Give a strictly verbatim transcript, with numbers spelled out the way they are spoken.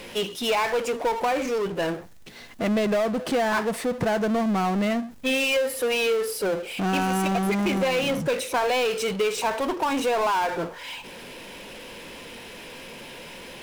E que água de coco ajuda. É melhor do que a água filtrada normal, né? Isso, isso. Ah. E se você fizer isso que eu te falei, de deixar tudo congelado